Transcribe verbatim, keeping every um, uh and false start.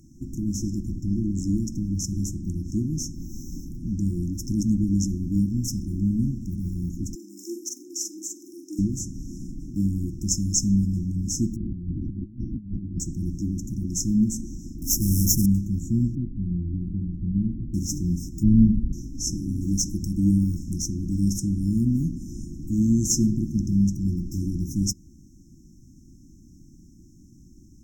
Quiere decir que todos los días todas las áreas operativas de los tres niveles de gobierno se reúnen para justamente establecer los operativos eh, que se hacen en el municipio. Los operativos que realizamos se hacen en conjunto con el gobierno nacional, el Estado mexicano, la Secretaría de Seguridad Ciudadana y siempre contamos con el apoyo de Defensa.